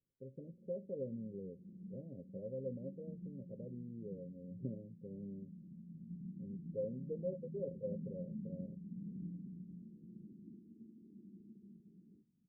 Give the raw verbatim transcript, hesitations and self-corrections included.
praticamente só falando inglês. Ah, falava alemão pra, assim, na padaria, né? Então, então demorou até pra, pra, pra